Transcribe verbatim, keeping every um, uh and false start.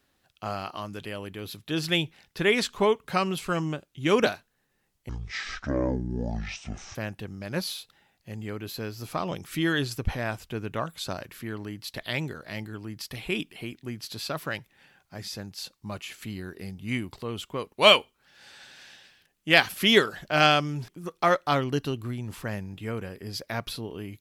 uh, on the Daily Dose of Disney. Today's quote comes from Yoda in Star Wars: The Phantom Menace. And Yoda says the following: fear is the path to the dark side. Fear leads to anger. Anger leads to hate. Hate leads to suffering. I sense much fear in you. Close quote. Whoa. Yeah, fear. Um, our, our little green friend Yoda is absolutely